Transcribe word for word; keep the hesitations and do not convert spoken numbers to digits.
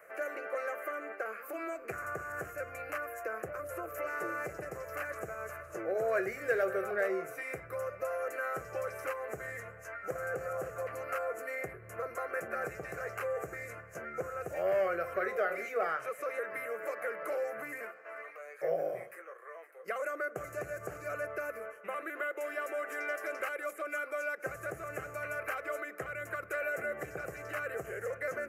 Darling con la Fanta, fumo gas en mi nafta. I'm so fly, tengo flashbacks. Oh, lindo el autotune ahí. Psicodona por zombie. Vuelo como un ovni. Mamba mentality like Kobe. Oh, los coritos arriba. Yo soy el virus, fuck el Kobe. Oh. Y ahora me voy del estudio al estadio. Mami, me voy a morir legendario. Sonando en la calle, sonando en la radio. Mi cara en carteles, revistas y diarios. Quiero que me